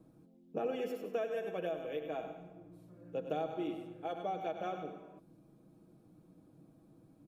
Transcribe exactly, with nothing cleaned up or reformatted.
Lalu Yesus bertanya kepada mereka, "Tetapi apa katamu?"